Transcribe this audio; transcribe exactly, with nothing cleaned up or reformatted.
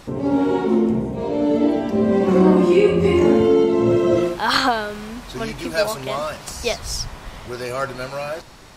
Um, so you do have some lines? Yes. Were they hard to memorize?